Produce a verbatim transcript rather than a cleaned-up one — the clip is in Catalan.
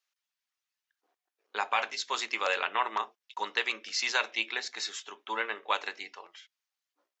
La part dispositiva de la norma conté vint-i-sis articles que s'estructuren en quatre títols.